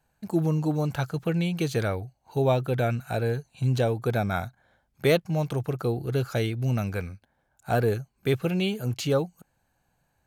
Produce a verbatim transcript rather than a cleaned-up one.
गुबुन-गुबुन थाखोफोरनि गेजेराव, हौवा गोदान आरो हिन्जाव गोदाना वेद मन्त्रफोरखौ रोखायै बुंनांगोन आरो बेफोरनि ओंथियाव